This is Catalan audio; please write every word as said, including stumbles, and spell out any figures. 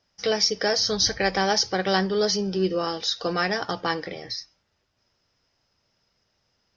clàssiques són secretades per glàndules individuals, com ara el pàncrees.